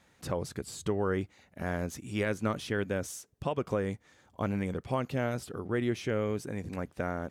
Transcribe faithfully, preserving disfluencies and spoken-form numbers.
tell us a good story, as he has not shared this publicly on any other podcast or radio shows, anything like that.